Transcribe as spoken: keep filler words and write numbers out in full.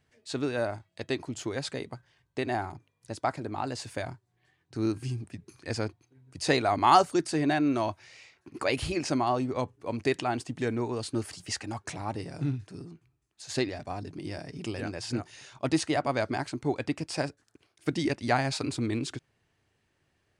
så ved jeg, at den kultur, jeg skaber, den er, lad os bare kalde det meget laissez-faire. Du ved, vi, vi, altså, vi taler meget frit til hinanden, og går ikke helt så meget op, om deadlines, de bliver nået og sådan noget, fordi vi skal nok klare det, og mm. du ved, så sælger jeg bare lidt mere et eller andet. Ja, altså sådan. Ja. Og det skal jeg bare være opmærksom på, at det kan tage, fordi at jeg er sådan som menneske,